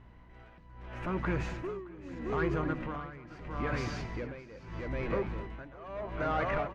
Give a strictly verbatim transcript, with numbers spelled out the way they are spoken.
Focus. Eyes on the prize. Yes, you made it. You made it. And, oh, no, I can't.